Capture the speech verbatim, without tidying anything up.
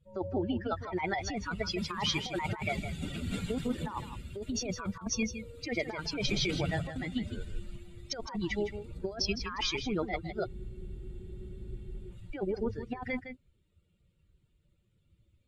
总部立刻派来了现场的巡查使布莱克人。糊涂的道，不必现场藏心，这人确实是我的门弟子。这话一出，国巡查使不由得一愕，这无徒子压根根。